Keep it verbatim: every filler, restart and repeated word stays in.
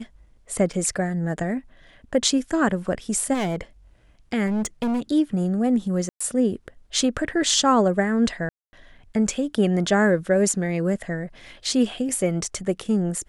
said his grandmother, but she thought of what he said, and in the evening when he was asleep, she put her shawl around her, and taking the jar of rosemary with her, she hastened to the king's